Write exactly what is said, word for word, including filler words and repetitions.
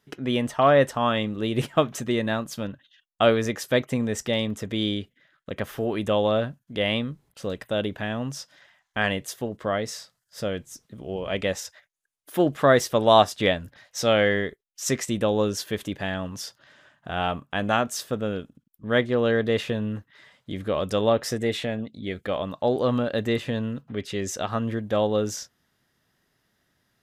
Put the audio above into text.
the entire time leading up to the announcement, I was expecting this game to be like a forty dollar game, so like thirty pounds, and it's full price. So it's, or I guess, full price for last gen. So sixty dollars, fifty pounds. Um, and that's for the regular edition. You've got a deluxe edition. You've got an ultimate edition, which is one hundred dollars.